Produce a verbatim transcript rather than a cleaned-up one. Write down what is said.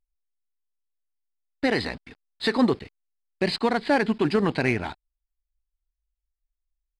Per esempio, secondo te, per scorazzare tutto il giorno tra i raggi,